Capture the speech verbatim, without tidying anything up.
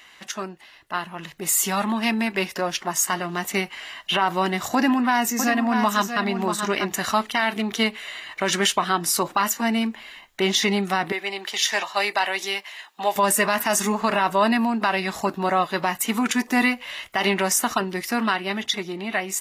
چون به هر حال بسیار مهمه بهداشت و سلامت روان خودمون و عزیزانمون، ما هم همین موضوع رو انتخاب کردیم که راجبش با هم صحبت کنیم، بنشینیم و ببینیم که چه راههایی برای مواظبت از روح و روانمون، برای خود مراقبتی وجود داره. در این راستا خانم دکتر مریم چگینی رئیس